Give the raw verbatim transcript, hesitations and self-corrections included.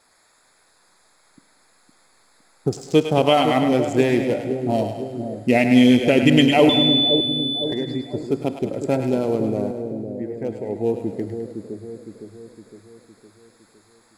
قصتها بقى عاملة ازاي بقى؟ اه يعني تقديم من اول الحاجات دي قصتها بتبقى سهلة ولا بيبقى فيها صعوبات وكده؟